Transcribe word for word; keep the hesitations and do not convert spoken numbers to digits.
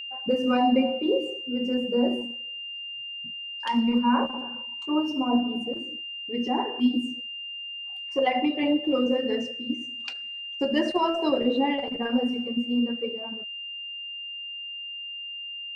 this one big piece, which is this, and you have two small pieces, which are these. So let me bring closer this piece. So this was the original diagram, as you can see in the figure on the